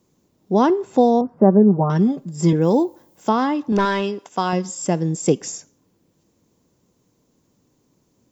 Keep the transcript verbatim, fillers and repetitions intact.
one four seven one zero five nine five seven six.